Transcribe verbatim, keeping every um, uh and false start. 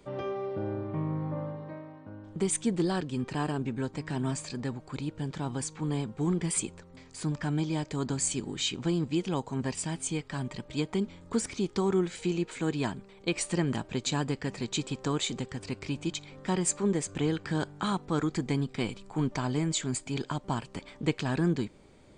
Deschid larg intrarea în biblioteca noastră de bucurii pentru a vă spune bun găsit! Sunt Camelia Teodosiu și vă invit la o conversație ca între prieteni cu scriitorul Filip Florian, extrem de apreciat de către cititori și de către critici, care spun despre el că a apărut de nicăieri, cu un talent și un stil aparte, declarându-i